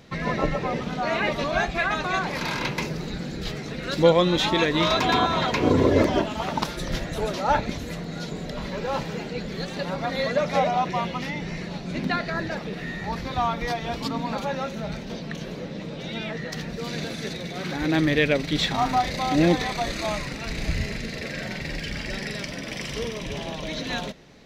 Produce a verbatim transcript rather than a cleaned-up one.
बहुत मुश्किल है जी। ना मेरे रब की शान ऊँट।